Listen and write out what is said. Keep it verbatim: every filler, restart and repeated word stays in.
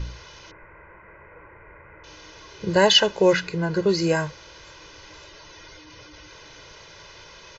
Даша Кошкина. Друзья.